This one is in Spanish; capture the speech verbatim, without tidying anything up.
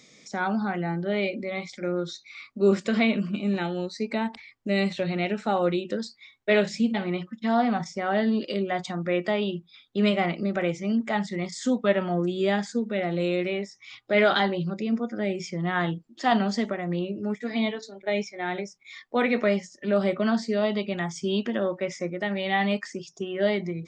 estábamos hablando de, de nuestros gustos en, en la música, de nuestros géneros favoritos, pero sí, también he escuchado demasiado el- el- la champeta y, y me, ga- me parecen canciones súper movidas, súper alegres, pero al mismo tiempo tradicional. O sea, no sé, para mí muchos géneros son tradicionales porque pues los he conocido desde que nací, pero que sé que también han existido